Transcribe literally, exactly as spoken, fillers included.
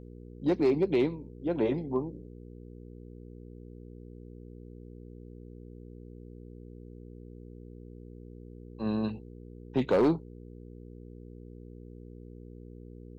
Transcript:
Dứt điểm, dứt điểm, dứt điểm vẫn ừ, thi cử.